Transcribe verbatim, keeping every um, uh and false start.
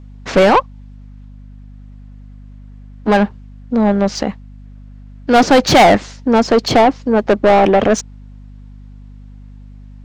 ¿Feo? Bueno, no, no sé. No soy chef, no soy chef, no te puedo dar la receta.